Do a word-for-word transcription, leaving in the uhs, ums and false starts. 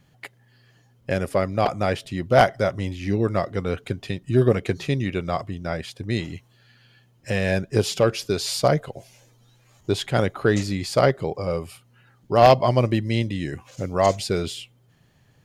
And if I'm not nice to you back, that means you're not going to continue, you're going to continue to not be nice to me. And it starts this cycle, this kind of crazy cycle of, Rob, I'm going to be mean to you. And Rob says,